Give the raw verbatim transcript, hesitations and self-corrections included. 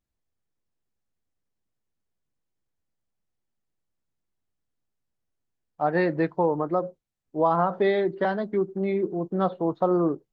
अरे देखो मतलब वहां पे क्या है ना कि उतनी उतना सोशल